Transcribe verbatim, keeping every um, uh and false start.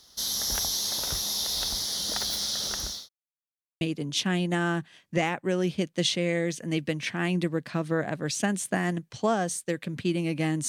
Made in China, that really hit the shares, and they've been trying to recover ever since then. Plus, they're competing against